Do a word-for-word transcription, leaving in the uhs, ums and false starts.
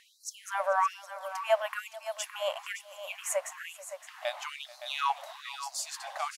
overall to be able to go to me and get me eighty-six and eighty-six. And joining Neil, Neil's assistant coach.